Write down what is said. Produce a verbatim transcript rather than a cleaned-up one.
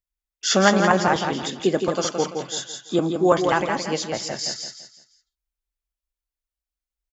Són animals àgils i de potes curtes i amb cues llargues i espesses.